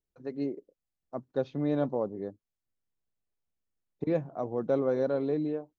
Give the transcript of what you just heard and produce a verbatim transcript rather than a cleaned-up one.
जैसे कि अब कश्मीर में पहुंच गए। ठीक है, अब होटल वगैरह ले लिया।